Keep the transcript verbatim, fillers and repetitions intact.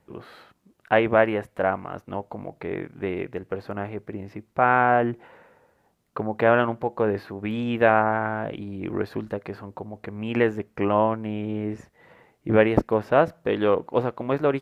pues, hay varias tramas, ¿no? Como que de, del personaje principal, como que hablan un poco de su vida y resulta que son como que miles de clones y varias cosas, pero, o sea, como es la original,